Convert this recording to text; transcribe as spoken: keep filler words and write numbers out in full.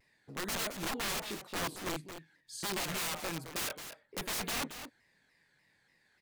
We're going to we'll watch it closely, see what happens, but if I do